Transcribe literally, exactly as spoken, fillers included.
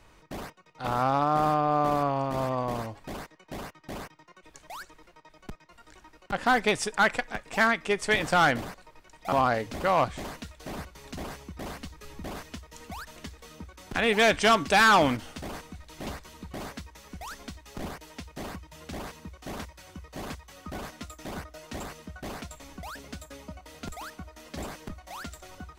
Oh. I can't get to, I can't, I can't get to it in time. Oh my gosh. I need to jump down.